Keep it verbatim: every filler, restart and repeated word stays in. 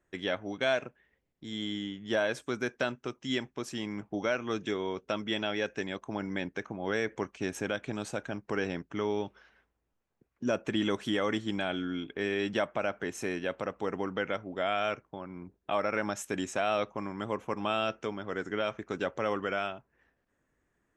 llegué a jugar y ya después de tanto tiempo sin jugarlo, yo también había tenido como en mente como ve, ¿por qué será que no sacan, por ejemplo, la trilogía original eh, ya para P C, ya para poder volver a jugar con ahora remasterizado, con un mejor formato, mejores gráficos, ya para volver a